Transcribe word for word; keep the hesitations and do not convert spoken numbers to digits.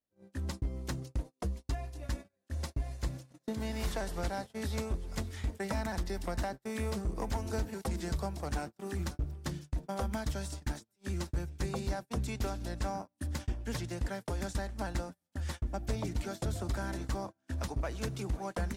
Too many choices, but I choose you. Rihanna did but I do you. Omunga beauty, they come for not through you. My mama choice, I steal you, baby. I've been cheated on enough. Beauty, they cry for your side, my love. My pay you cure, so so can't recall. I go buy you the water.